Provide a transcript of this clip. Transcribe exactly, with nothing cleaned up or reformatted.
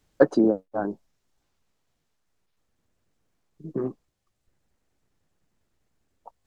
دلوقتي يعني.